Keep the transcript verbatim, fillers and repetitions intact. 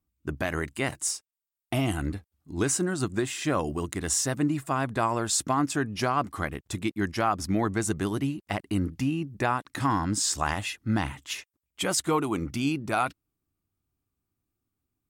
the better it gets. And listeners of this show will get a seventy-five dollars sponsored job credit to get your jobs more visibility at Indeed.com slash match. Just go to Indeed dot com.